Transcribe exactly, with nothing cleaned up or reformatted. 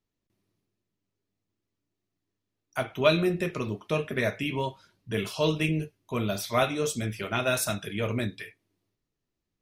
Actualmente productor creativo del holding con las radios mencionadas anteriormente.